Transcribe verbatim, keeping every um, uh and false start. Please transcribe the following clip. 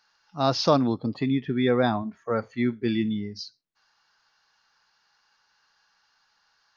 Our Sun will continue to be around for a few billion years.